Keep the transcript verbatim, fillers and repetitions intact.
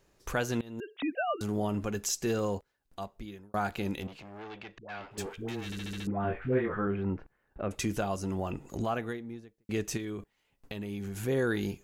present in the two thousand one, but it's still upbeat and rocking, and you can really get down to it. This is my favorite version of two thousand one. A lot of great music to get to, and a very